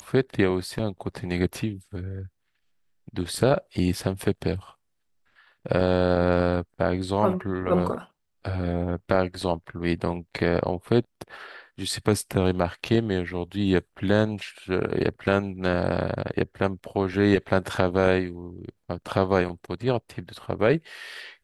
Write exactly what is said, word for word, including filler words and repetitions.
En fait, il y a aussi un côté négatif euh, de ça et ça me fait peur. Euh, par Comme, exemple, comme euh, quoi? euh, par exemple, oui. Donc, euh, en fait, je sais pas si tu as remarqué, mais aujourd'hui, il y a plein de, ch- il y a plein de, euh, il y a plein de projets, il y a plein de travail ou un travail, on peut dire, un type de travail